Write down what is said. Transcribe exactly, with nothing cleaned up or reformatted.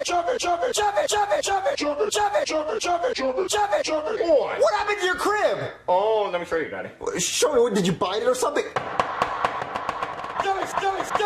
jump it, jump it, jump it, jump it, jump it, jump it, jump it, jump it, jump it, jump it, jump it, jump it. Boy, what happened to your crib? Oh, let me show you, Daddy. Show me. Did you bite it or something? Jump it, jump it, jump it.